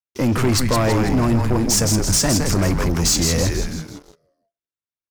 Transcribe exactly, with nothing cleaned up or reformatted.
increased by nine point seven percent from April this year.